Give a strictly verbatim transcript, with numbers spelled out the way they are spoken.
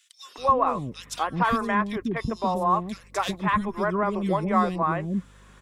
Blowout. Uh, Tyrann Matthew has picked the ball off, gotten tackled right around the one-yard line.